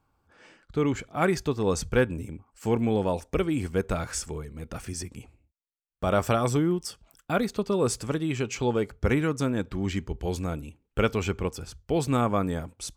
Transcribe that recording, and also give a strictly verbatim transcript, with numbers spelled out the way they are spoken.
ktorú už Aristoteles pred ním formuloval v prvých vetách svojej metafyziky. Parafrázujúc, Aristoteles tvrdí, že človek prirodzene túži po poznaní, pretože proces poznávania